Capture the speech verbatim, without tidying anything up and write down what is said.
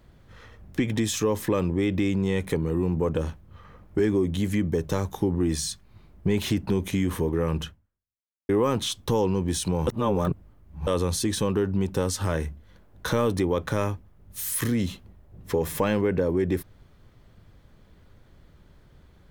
Pick this rough land wey dey near Cameroon border, wey go give you better cool breeze, make heat no kill you for ground. The ranch tall no be small, now one thousand six hundred meters high. Cows dey waka free for fine weather wey dey